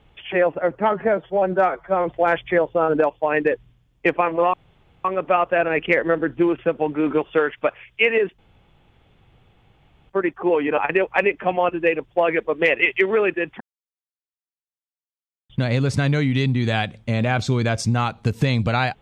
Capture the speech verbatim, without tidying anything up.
Chael, or Comcast one dot com slash Chael Sonnen, and they'll find it. If I'm wrong about that and I can't remember, do a simple Google search. But it is pretty cool. You know, I didn't, I didn't come on today to plug it, but, man, it, it really did turn. No, hey, listen, I know you didn't do that, and absolutely that's not the thing, but I,